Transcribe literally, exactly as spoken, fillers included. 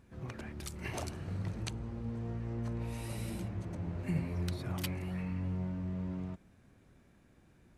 All right. So.